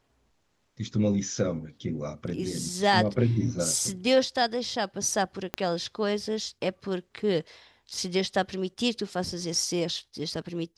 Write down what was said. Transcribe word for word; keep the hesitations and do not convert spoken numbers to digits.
Isto é uma lição, aquilo a aprender. Isto é uma Exato. Se aprendizagem. Deus está a deixar passar por aquelas coisas, é porque se Deus está a permitir que tu faças esses erros, Deus está a permitir,